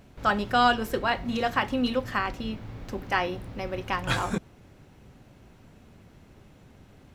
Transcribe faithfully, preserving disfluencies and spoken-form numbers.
ตอนนี้ก็รู้สึกว่าดีแล้วค่ะที่มีลูกค้าที่ถูกใจในบริการของเรา